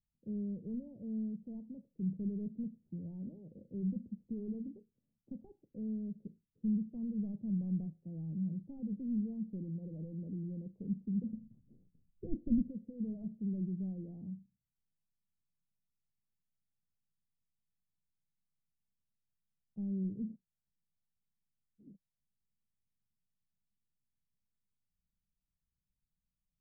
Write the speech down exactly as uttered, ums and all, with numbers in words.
e, onu e, şey yapmak için, tolere etmek için yani evde pişiyor olabilir. Fakat e, Hindistan'da zaten bambaşka yani. Hani sadece hijyen sorunları var onların yemek konusunda. Yoksa birçok şeyler aslında güzel ya. Ay,